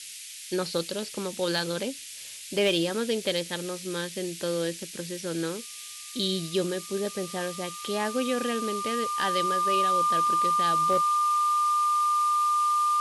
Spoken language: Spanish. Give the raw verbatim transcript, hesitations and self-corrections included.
nosotros como pobladores deberíamos de interesarnos más en todo ese proceso, ¿no? Y yo me puse a pensar, o sea, ¿qué hago yo realmente además de ir a votar? Porque, o sea, votar